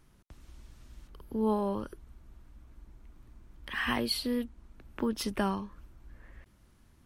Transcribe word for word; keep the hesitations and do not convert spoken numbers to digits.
我还是不知道。